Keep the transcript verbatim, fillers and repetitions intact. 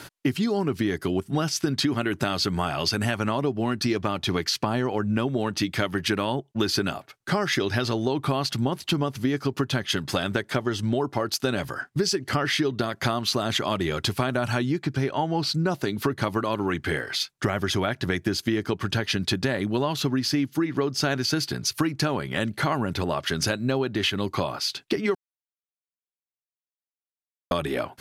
If you own a vehicle with less than two hundred thousand miles and have an auto warranty about to expire or no warranty coverage at all, listen up. CarShield has a low-cost month-to-month vehicle protection plan that covers more parts than ever. Visit carshield.com slash audio to find out how you could pay almost nothing for covered auto repairs. Drivers who activate this vehicle protection today will also receive free roadside assistance, free towing, and car rental options at no additional cost. Get your audio.